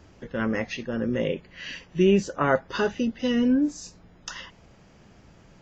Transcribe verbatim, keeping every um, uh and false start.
that I'm actually going to make. These are puffy pins.